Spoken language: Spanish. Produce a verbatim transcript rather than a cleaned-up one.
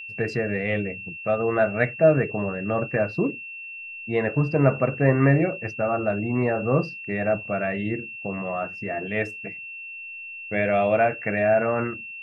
especie de L, toda una recta de como de norte a sur. Y en, justo en la parte de en medio estaba la línea dos que era para ir como hacia el este. Pero ahora crearon